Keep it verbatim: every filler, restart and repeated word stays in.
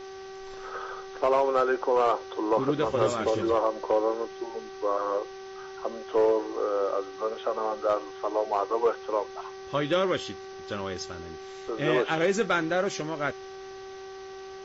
سلام علیکم و رحمت الله. درود خدا و همکارانتون و همینطور عزیزان شنونده سلام و ادب و احترام دارم. پایدار باشید جناب اسفندانی. عرایض بنده رو شما قطع